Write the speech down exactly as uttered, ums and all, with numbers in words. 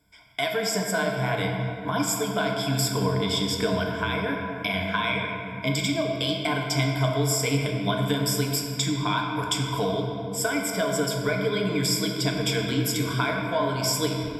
Ever since I've had it, my sleep I Q score is just going higher and higher. And did you know eight out of ten couples say that one of them sleeps too hot or too cold? Science tells us regulating your sleep temperature leads to higher quality sleep.